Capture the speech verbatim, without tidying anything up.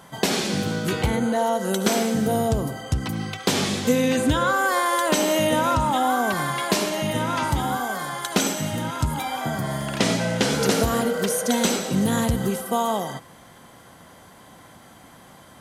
The end of the rainbow is nowhere at all. Divided we stand, united we fall.